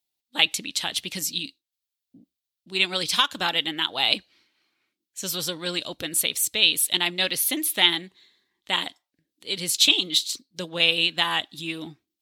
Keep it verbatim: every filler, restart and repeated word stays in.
like to be touched because you, we didn't really talk about it in that way. So this was a really open, safe space. And I've noticed since then that it has changed the way that you